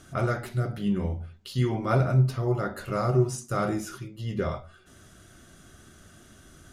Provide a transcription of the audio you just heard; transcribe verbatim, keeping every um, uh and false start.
al la knabino, kiu malantaŭ la krado staris rigida.